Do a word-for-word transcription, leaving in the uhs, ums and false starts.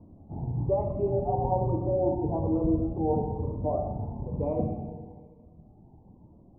Back here, up all the way forward, we have another storage for the cart. Okay?